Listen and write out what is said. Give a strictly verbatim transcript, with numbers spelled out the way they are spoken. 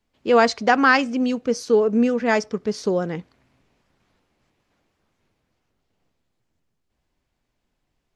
Eu acho que dá mais de mil pessoas, mil reais por pessoa, né?